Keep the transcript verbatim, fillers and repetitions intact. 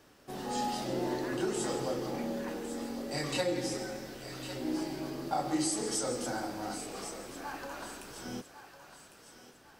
Do something in case I be sick sometime, right?